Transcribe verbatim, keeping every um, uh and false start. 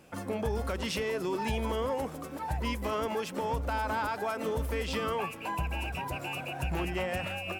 Com boca de gelo, limão, e vamos botar água no feijão. Mulher,